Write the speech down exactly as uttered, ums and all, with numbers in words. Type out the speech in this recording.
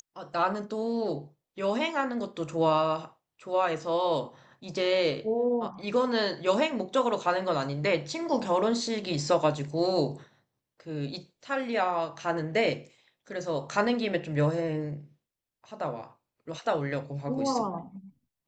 아, 나는 또 여행하는 것도 좋아, 좋아해서 이제 아, 오, 이거는 여행 목적으로 가는 건 아닌데 친구 결혼식이 있어가지고 그 이탈리아 가는데 그래서 가는 김에 좀 여행 하다 와, 하다 오려고 하고 있어. 우와.